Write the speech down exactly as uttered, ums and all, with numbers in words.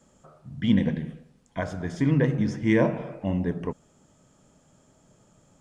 B negative, as the cylinder is here on the